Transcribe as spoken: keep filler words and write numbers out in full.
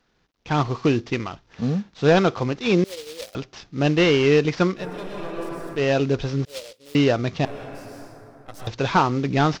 Kanske sju timmar. Mm. Så jag har ändå kommit in rejält. Men det är ju liksom ett spel, det presenterar nya mekanismer efterhand ganska